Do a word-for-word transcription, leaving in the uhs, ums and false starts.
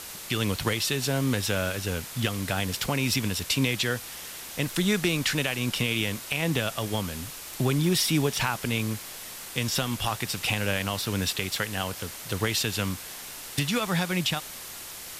dealing with racism as a as a young guy in his twenties, even as a teenager. And for you being Trinidadian Canadian and a, a woman, when you see what's happening in some pockets of Canada and also in the States right now with the, the racism, did you ever have any challenge?